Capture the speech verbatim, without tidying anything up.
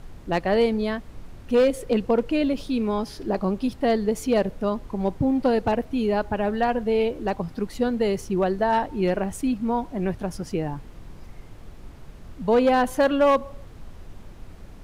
la academia, que es el por qué elegimos la conquista del desierto como punto de partida para hablar de la construcción de desigualdad y de racismo en nuestra sociedad. Voy a hacerlo